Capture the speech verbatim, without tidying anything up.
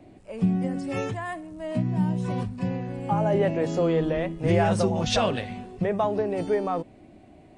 အားရရက်တွေဆိုရင်လည်းနေရာစုံအောင်ရှောက်လေမင်းပေါင်းတဲ့နေတွေ့မှာ